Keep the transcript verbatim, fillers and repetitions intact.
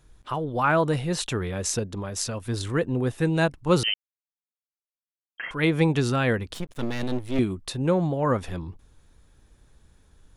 How wild a history, I said to myself, is written within that bosom. Craving desire to keep the man in view, to know more of him.